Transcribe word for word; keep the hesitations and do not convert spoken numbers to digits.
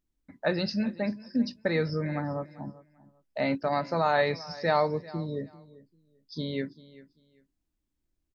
A gente não tem que se sentir preso numa relação. É, então, sei lá, isso ser algo que, que